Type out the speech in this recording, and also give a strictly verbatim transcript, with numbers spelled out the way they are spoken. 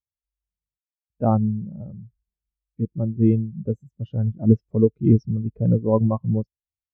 dann ähm, wird man sehen, dass es wahrscheinlich alles voll okay ist und man sich keine Sorgen machen muss.